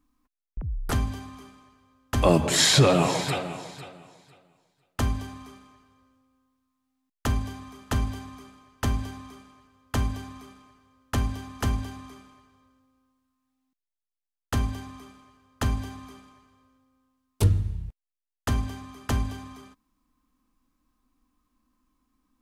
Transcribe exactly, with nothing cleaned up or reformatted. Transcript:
Upsound.